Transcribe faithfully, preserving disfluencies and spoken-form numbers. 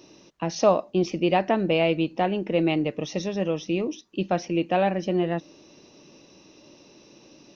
Açò incidirà també a evitar l'increment de processos erosius i facilitar la regeneració.